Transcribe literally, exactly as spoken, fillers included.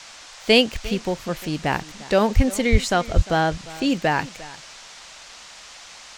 Thank people for feedback. Don't consider yourself above feedback.